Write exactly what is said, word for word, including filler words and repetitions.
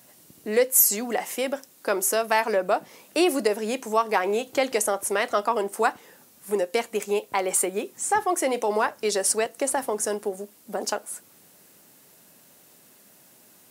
le tissu ou la fibre, comme ça, vers le bas, et vous devriez pouvoir gagner quelques centimètres. Encore une fois, vous ne perdez rien à l'essayer. Ça a fonctionné pour moi et je souhaite que ça fonctionne pour vous. Bonne chance!